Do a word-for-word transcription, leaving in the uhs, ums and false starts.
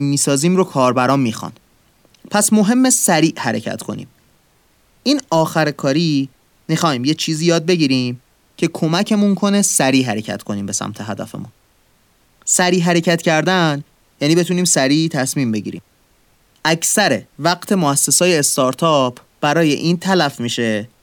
میسازیم رو کاربران میخوان. پس مهمه سریع حرکت کنیم. این آخر کاری میخوایم یه چیزی یاد بگیریم که کمکمون کنه سریع حرکت کنیم به سمت هدفمون. سریع حرکت کردن یعنی بتونیم سریع تصمیم بگیریم. اکثر وقت مؤسسای استارتاپ برای این تلف میشه